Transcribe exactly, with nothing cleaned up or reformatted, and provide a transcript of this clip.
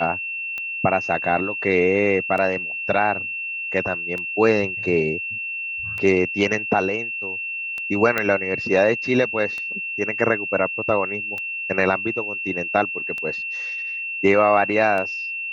para sacar lo que es, para demostrar que también pueden, que, que tienen talento. Y bueno, en la Universidad de Chile pues tienen que recuperar protagonismo en el ámbito continental porque pues lleva varias,